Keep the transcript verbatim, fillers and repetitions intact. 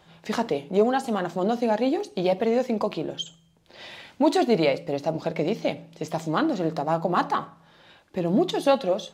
Fíjate, llevo una semana fumando cigarrillos y ya he perdido cinco kilos. Muchos diríais, pero esta mujer ¿qué dice? Se está fumando, si el tabaco mata. Pero muchos otros